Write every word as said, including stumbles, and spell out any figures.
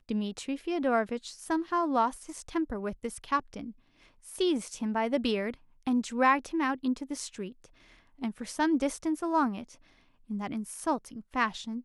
Dmitry Fyodorovich somehow lost his temper with this captain, seized him by the beard, and dragged him out into the street, and for some distance along it, in that insulting fashion,